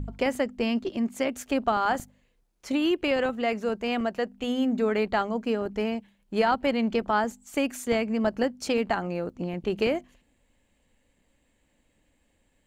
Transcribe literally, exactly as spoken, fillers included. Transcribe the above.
आप कह सकते हैं कि इंसेक्ट्स के पास थ्री पेयर ऑफ लेग्स होते हैं, मतलब तीन जोड़े टांगों के होते हैं, या फिर इनके पास सिक्स लेग मतलब छह टांगे होती हैं। ठीक है,